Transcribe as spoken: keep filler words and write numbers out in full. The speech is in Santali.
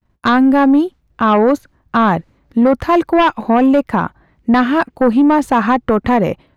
ᱟᱝᱜᱟᱢᱤ, ᱟᱣᱚᱥ ᱟᱨ ᱞᱳᱛᱷᱟᱞ ᱠᱚᱣᱟᱜ ᱦᱚᱲ ᱞᱮᱠᱷᱟ ᱱᱟᱦᱟᱜ ᱠᱳᱦᱤᱢᱟ ᱥᱟᱦᱟᱨ ᱴᱚᱴᱷᱟ ᱨᱮ